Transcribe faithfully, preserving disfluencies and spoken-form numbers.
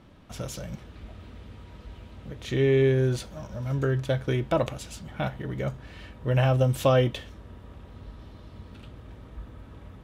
processing, which is, I don't remember exactly, battle processing. Ah, here we go. We're going to have them fight